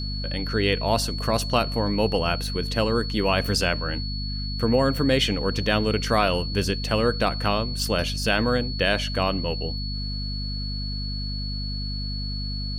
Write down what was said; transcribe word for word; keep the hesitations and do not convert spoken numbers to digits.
and create awesome cross-platform mobile apps with Telerik U I for Xamarin. For more information or to download a trial, visit telerik.com slash Xamarin dash Gone Mobile.